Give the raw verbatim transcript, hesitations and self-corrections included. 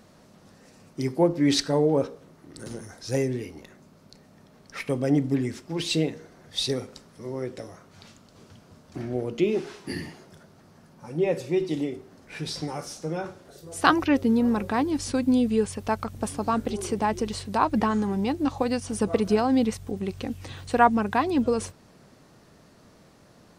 и копию искового заявления, чтобы они были в курсе всего этого. Вот, и они ответили шестнадцатого. Сам гражданин Маргани в суд не явился, так как, по словам председателя суда, в данный момент находится за пределами республики. Сураб Маргани был